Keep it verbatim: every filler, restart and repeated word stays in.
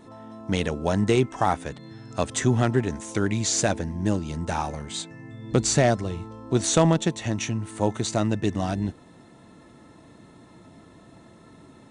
made a one-day profit of two hundred thirty-seven million dollars. But sadly, with so much attention focused on the bin Laden